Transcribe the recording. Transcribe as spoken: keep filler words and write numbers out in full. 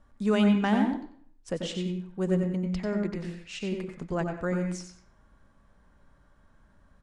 "You ain't mad?" said she, with an interrogative shake of the black braids.